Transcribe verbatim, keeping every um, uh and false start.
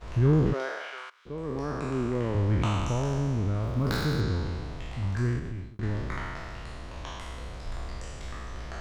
Your tracks so remarkably well, we can follow them without much difficulty. Great.